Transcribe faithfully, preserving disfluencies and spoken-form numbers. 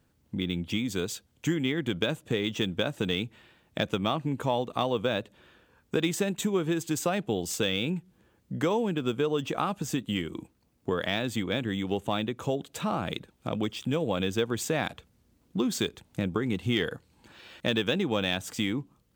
meaning Jesus, drew near to Bethphage and Bethany, at the mountain called Olivet, that he sent two of his disciples, saying, Go into the village opposite you, where as you enter you will find a colt tied, on which no one has ever sat. Loose it, and bring it here. And if anyone asks you,